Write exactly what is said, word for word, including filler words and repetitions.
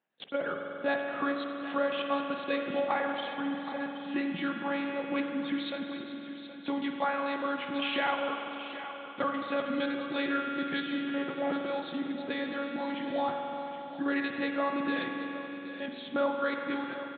Better, that crisp, fresh, unmistakable Irish spring scent sings your brain and awakens your senses. So when you finally emerge from the shower, thirty-seven minutes later, because you paid the water bill so you can stay in there as long as you want, you're ready to take on the day and smell great doing it.